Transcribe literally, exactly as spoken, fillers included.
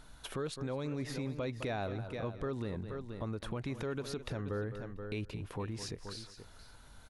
first knowingly seen by Gall of Berlin on the twenty-third of September, eighteen forty-six.